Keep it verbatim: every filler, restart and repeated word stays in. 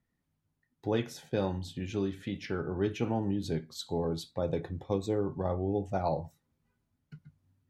Blake's films usually feature original music scores by the composer Raoul Valve.